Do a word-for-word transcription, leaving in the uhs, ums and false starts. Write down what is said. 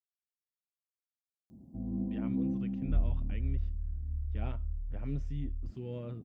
Wir haben unsere Kinder auch eigentlich, ja, wir haben sie so